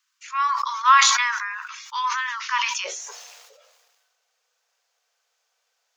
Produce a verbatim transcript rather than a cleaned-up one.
from a large number of other localities.